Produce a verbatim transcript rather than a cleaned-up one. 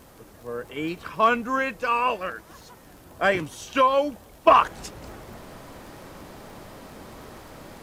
But for eight hundred dollars, I am so fucked.